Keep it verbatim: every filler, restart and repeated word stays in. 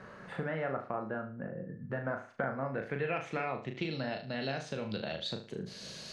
för mig i alla fall den, den mest spännande. För det rasslar alltid till när jag, när jag läser om det där. Så att,